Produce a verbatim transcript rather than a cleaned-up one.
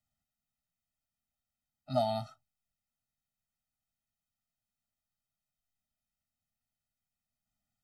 หรอ